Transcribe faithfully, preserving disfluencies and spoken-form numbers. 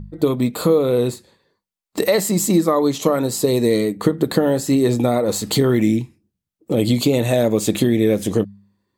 though, because the S E C is always trying to say that cryptocurrency is not a security. Like, you can't have a security that's a crypto.